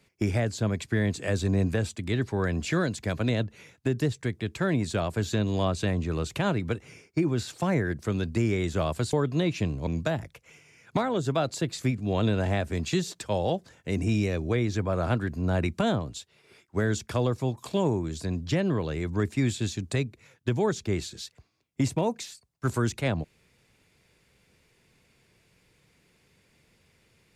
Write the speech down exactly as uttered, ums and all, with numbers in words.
He had some experience as an investigator for an insurance company at the district attorney's office in Los Angeles County, but he was fired from the D A's office for ordination on back. Marlo's about six feet one and a half inches tall, and he uh, weighs about one hundred ninety pounds. He wears colorful clothes and generally refuses to take divorce cases. He smokes, prefers Camel.